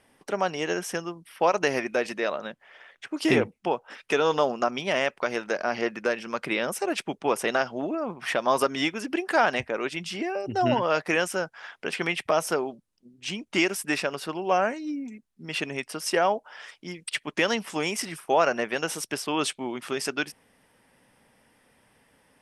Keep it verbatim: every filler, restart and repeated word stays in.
outra maneira sendo fora da realidade dela, né? Tipo o quê? Sim. Pô, querendo ou não, na minha época, a realida- a realidade de uma criança era tipo, pô, sair na rua, chamar os amigos e brincar, né, cara? Hoje em dia, não, Uhum. a criança praticamente passa o dia inteiro se deixar no celular e mexendo em rede social e, tipo, tendo a influência de fora, né? Vendo essas pessoas, tipo, influenciadores